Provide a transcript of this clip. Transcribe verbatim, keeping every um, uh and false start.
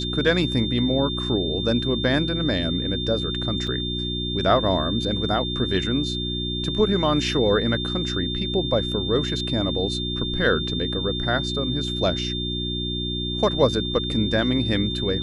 could anything be more cruel than to abandon a man in a desert country, without arms and without provisions, to put him on shore in a country peopled by ferocious cannibals prepared to make a repast on his flesh? What was it but condemning him to a